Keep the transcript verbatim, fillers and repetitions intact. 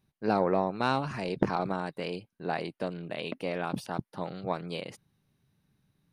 流浪貓喺跑馬地禮頓里嘅垃圾桶搵野食